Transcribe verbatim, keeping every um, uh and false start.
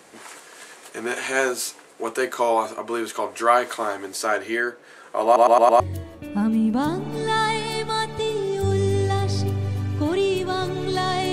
and it has what they call, I believe it's called dry climb inside here. A lot, lot, lot, lot.